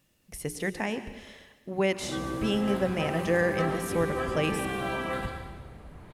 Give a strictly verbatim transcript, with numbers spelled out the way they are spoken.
sister type, which being the manager in this sort of place